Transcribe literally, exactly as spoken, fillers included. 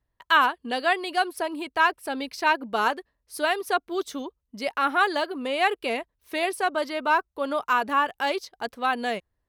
आ नगर निगम संहिताक समीक्षाक बाद स्वयंसँ पूछू जे अहाँ लग मेयरकेँ फेरसँ बजयबाक कोनो आधार अछि अथवा नहि।